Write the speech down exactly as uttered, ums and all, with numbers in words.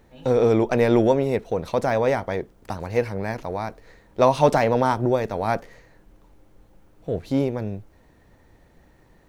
เออเออรู้อันนี้รู้ว่ามีเหตุผลเข้าใจว่าอยากไปต่างประเทศครั้งแรกแต่ว่าเราเข้าใจมากๆด้วยแต่ว่าโหพี่มัน